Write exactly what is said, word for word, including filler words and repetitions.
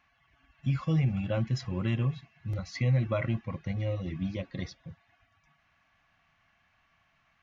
Hijo de inmigrantes obreros, nació en el barrio porteño de Villa Crespo.